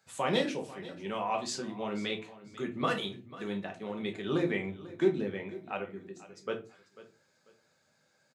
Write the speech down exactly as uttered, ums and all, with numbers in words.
financial freedom. You know, obviously you want to make good money doing that. You want to make a living, a good living out of your business. But